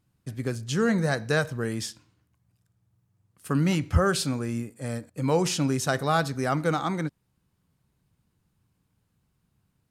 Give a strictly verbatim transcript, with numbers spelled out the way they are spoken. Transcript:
is because during that death race, for me personally and emotionally, psychologically, I'm gonna I'm gonna